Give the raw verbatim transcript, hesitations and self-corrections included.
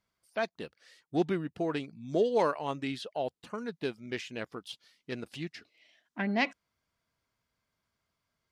effective. We'll be reporting more on these alternative mission efforts in the future. Our next